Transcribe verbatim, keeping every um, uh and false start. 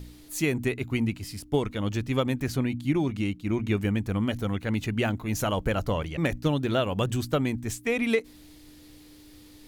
paziente e quindi che si sporcano oggettivamente sono i chirurghi, e i chirurghi ovviamente non mettono il camice bianco in sala operatoria, mettono della roba giustamente sterile